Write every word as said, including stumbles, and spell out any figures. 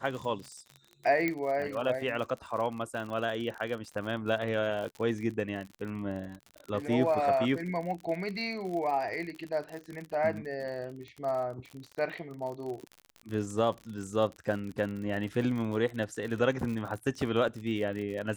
حاجه خالص. ايوه يعني ولا ايوه في ايوه علاقات حرام مثلا ولا اي حاجه مش تمام، لا هي كويس جدا يعني، فيلم آه، اللي لطيف هو وخفيف. فيلم مور كوميدي وعائلي كده، هتحس ان انت قاعد م- م- مش ما مش مسترخي من الموضوع. بالظبط بالظبط، كان كان يعني فيلم مريح نفسيا لدرجه اني ما حسيتش بالوقت فيه يعني. انا